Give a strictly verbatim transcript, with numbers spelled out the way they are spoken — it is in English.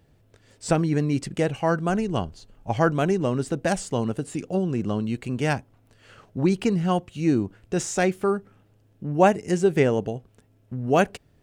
Some even need to get hard money loans. A hard money loan is the best loan if it's the only loan you can get. We can help you decipher what is available, what